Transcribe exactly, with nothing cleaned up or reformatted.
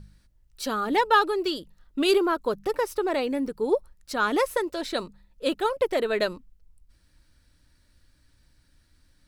చాలా బాగుంది! మీరు మా కొత్త కస్టమర్ అయినందుకు చాలా సంతోషం. ఎకౌంటు తెరవడం